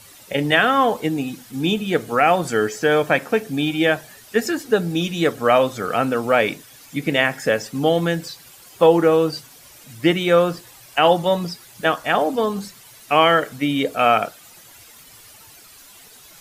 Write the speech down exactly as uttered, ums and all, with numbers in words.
And now in the media browser, so if I click media, this is the media browser on the right. You can access moments, photos, videos, albums. Now albums are the uh,